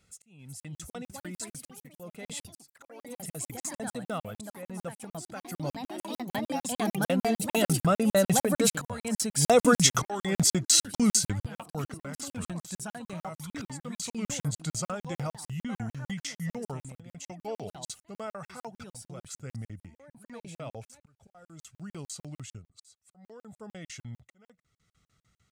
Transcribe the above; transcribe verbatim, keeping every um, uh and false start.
teams in twenty-three specific locations. Corient has extensive knowledge spanning the full spectrum of lending and money management disciplines. Leverage Corient's exclusive network of experts designed to help you custom solutions designed to help you reach your financial goals, no matter how complex they may be. Real wealth requires real solutions. For more information, connect